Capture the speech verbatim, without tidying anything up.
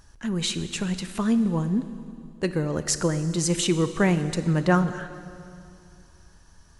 "I wish you would try to find one," the girl exclaimed as if she were praying to the Madonna.